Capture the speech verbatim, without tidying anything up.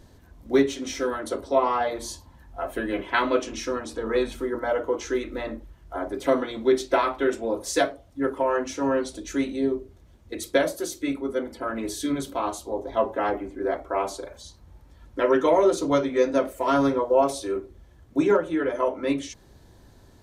which insurance applies, uh, figuring how much insurance there is for your medical treatment, uh, determining which doctors will accept your car insurance to treat you. It's best to speak with an attorney as soon as possible to help guide you through that process. Now, regardless of whether you end up filing a lawsuit, we are here to help make sure